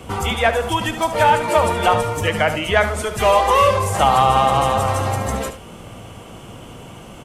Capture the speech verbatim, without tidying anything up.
Il y a de tout, du Coca-Cola, des Cadillacs, ce comme ça.